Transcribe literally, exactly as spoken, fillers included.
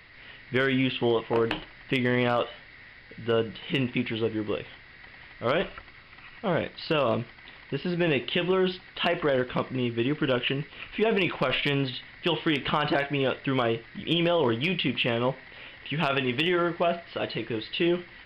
Very useful for figuring out the hidden features of your Blade. Alright? Alright, so um, this has been a Kibler's Typewriter Company video production. If you have any questions, feel free to contact me through my email or YouTube channel. If you have any video requests, I take those too.